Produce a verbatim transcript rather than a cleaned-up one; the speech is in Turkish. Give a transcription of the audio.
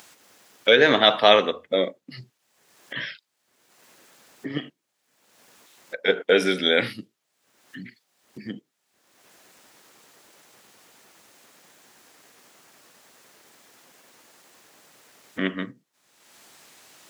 Öyle mi? Ha, pardon. Tamam. Ö özür dilerim. Hı hı.